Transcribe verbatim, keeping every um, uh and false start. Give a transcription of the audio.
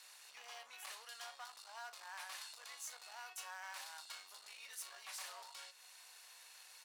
You had me floating up on cloud nine, but it's about time for me to tell you so.